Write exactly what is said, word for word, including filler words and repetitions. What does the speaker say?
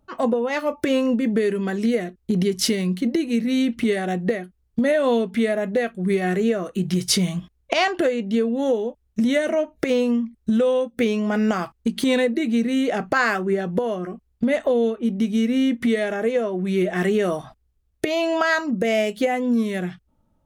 obe weko piny bibedo malyet i dye ceng ki digiri pyera adek me o pyera adek wiye aryo i dye ceng. Ento i dye wor liero piny lo piny manok i kine digiri apar wiye aboro me o i digiri pyera aryo wiye aryo. Piny man ber ki anyira.